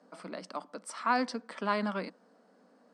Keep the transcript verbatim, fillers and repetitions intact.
vielleicht auch bezahlte kleinere